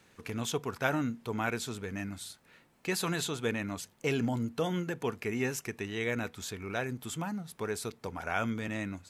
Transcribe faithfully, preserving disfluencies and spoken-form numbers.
porque no soportaron tomar esos venenos. ¿Qué son esos venenos? El montón de porquerías que te llegan a tu celular en tus manos. Por eso tomarán venenos.